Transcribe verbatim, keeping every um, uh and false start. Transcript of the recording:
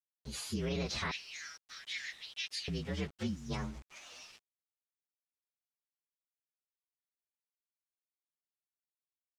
细微的差差别都是不一样的。